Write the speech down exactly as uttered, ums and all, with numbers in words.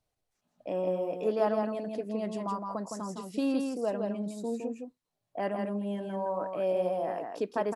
É, ele era um menino que vinha de uma condição difícil, era um menino sujo, era um menino é, que parecia